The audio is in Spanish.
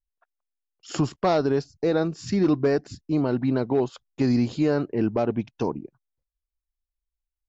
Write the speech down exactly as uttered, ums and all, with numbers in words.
Sus padres eran Cyril Betts y Malvina Goss, que dirigían el bar Victoria.